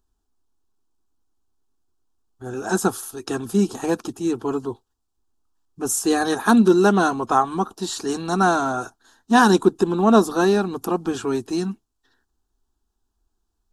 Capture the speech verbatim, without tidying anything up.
للأسف كان في حاجات كتير برضو، بس يعني الحمد لله ما متعمقتش، لأن أنا يعني كنت من وأنا صغير متربي شويتين.